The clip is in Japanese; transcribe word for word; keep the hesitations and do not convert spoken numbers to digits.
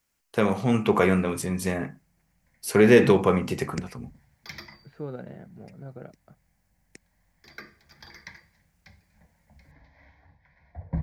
多分本とか読んでも全然、それでドーパミン出てくるんだと思う。そうだね。もう、だから、